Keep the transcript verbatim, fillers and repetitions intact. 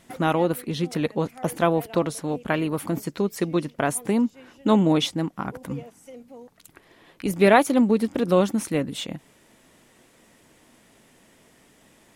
народов и жителей островов Торресового пролива в Конституции будет простым, но мощным актом. Избирателям будет предложено следующее.